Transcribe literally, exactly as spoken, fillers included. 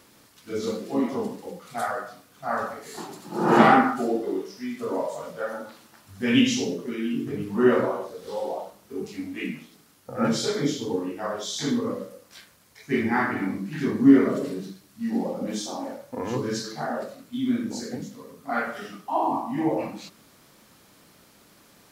there's a point of, of clarity, clarification. Dan thought there were trees that are upside down, then he saw clearly, then he realised that there are little human beings. And the second story, you have a similar thing happening when Peter realizes you are the Messiah. Mm-hmm. So there's clarity, even in the second story. Clarification, ah, you are the Messiah.